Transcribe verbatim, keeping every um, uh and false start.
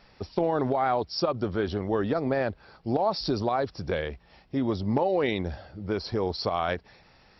The Thornwild subdivision, where a young man lost his life today. He was mowing this hillside